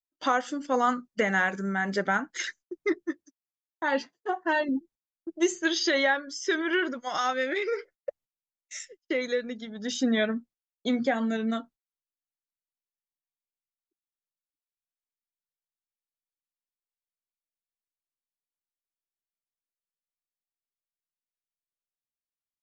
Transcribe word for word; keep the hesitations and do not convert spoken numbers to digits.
Parfüm falan denerdim bence ben. Her, her bir sürü şey yani sömürürdüm o A V M'nin şeylerini gibi düşünüyorum. İmkanlarını.